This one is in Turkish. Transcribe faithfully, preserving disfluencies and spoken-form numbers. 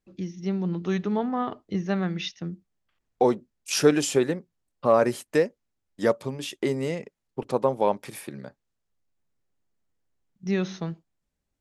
izleyeyim bunu. Duydum ama izlememiştim. O şöyle söyleyeyim. Tarihte yapılmış en iyi kurt adam vampir filmi. Diyorsun.